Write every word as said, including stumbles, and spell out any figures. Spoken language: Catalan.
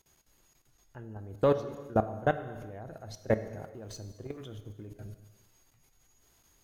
En la mitosi, la membrana nuclear es trenca i els centríols es dupliquen.